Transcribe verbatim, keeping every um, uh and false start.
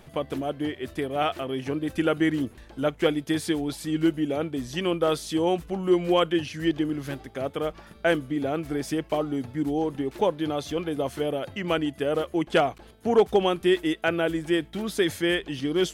département de Etera en région de Tillabéri. L'actualité, c'est aussi le bilan des inondations pour le mois de juillet deux mille vingt-quatre, un bilan dressé par le Bureau de coordination des affaires humanitaires O C H A. Pour commenter et analyser tous ces faits, je reçois